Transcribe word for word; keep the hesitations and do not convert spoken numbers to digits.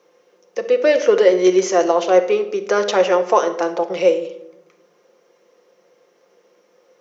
The people included in the list are Law Shau Ping Peter Chia Cheong Fook and Tan Tong Hye